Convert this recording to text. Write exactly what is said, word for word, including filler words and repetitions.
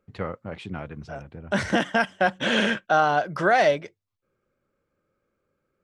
Actually, no, I didn't say that, did I? uh, Greg,